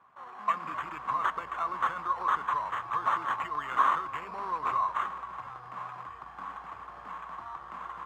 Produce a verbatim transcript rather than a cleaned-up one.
Undefeated prospect Alexander Ositrov versus furious Sergey Morozov.